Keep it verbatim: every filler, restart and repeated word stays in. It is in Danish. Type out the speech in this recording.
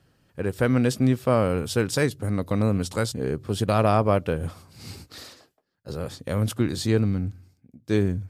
er det fandme næsten lige for selv sagsbehandler går ned med stress øh, på sit eget arbejde. Øh. Altså, ja, undskyld, jeg siger det, men det,